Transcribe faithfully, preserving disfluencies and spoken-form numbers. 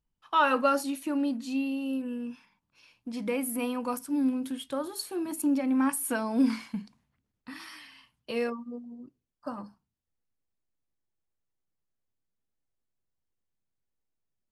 Ó, eu gosto de filme de, de desenho, eu gosto muito de todos os filmes assim de animação. Eu. Qual?